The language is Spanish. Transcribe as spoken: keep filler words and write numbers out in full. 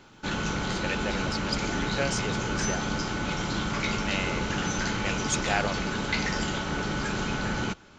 gerente de relaciones públicas, y después ya me, me buscaron